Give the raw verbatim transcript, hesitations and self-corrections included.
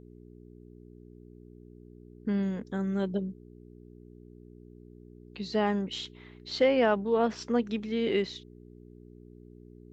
Hmm, anladım. Güzelmiş. Şey ya, bu aslında Ghibli e,